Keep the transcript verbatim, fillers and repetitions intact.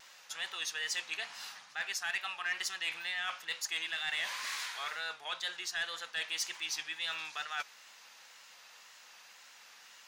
में, तो इस वजह से ठीक है। बाकी सारे कंपोनेंट इसमें देख लें आप, फिलिप्स के ही लगा रहे हैं और बहुत जल्दी शायद हो सकता है कि इसकी पीसीबी भी हम बनवा